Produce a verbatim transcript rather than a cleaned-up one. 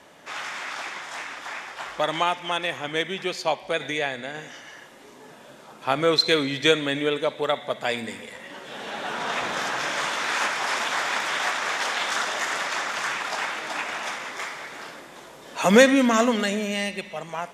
परमात्मा ने हमें भी जो सॉफ्टवेयर दिया है ना, हमें उसके यूजर मैनुअल का पूरा पता ही नहीं है। हमें भी मालूम नहीं है कि परमात्मा